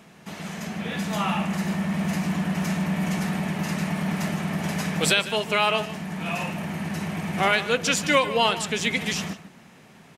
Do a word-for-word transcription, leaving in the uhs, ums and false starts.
Was that full throttle? No. All right, let's just do it once, because you get you.